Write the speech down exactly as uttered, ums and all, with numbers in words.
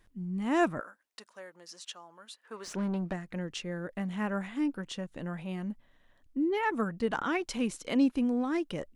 Never, declared Missus Chalmers, who was leaning back in her chair and had her handkerchief in her hand. Never did I taste anything like it.